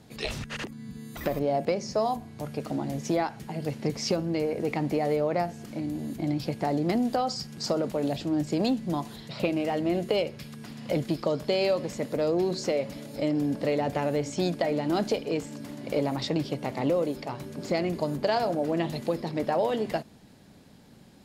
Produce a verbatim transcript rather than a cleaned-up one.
Pérdida de peso, porque como les decía, hay restricción de, de cantidad de horas en, en la ingesta de alimentos, solo por el ayuno en sí mismo. Generalmente el picoteo que se produce entre la tardecita y la noche es la mayor ingesta calórica. Se han encontrado como buenas respuestas metabólicas.